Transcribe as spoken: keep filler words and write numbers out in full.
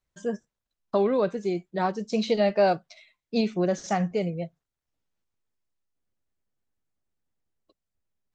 投入我自己，然后就进去那个衣服的商店里面。